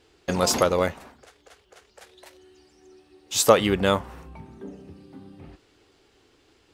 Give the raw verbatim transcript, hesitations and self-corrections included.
Enlist, by the way. Just thought you would know.